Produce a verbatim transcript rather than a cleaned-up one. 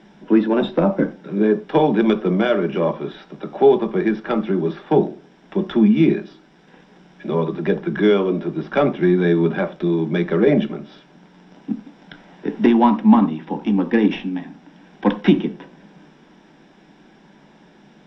The police want to stop her. They told him at the marriage office that the quota for his country was full for two years. In order to get the girl into this country, they would have to make arrangements. They want money for immigration, man. For ticket.